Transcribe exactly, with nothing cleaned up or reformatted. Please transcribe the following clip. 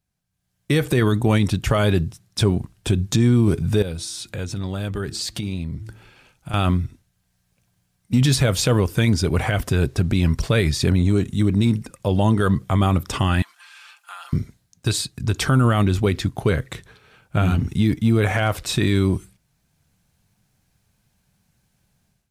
if they were going to try to to to do this as an elaborate scheme, um, you just have several things that would have to, to be in place. I mean, you would you would need a longer amount of time. Um, this the turnaround is way too quick. Um, mm. You you would have to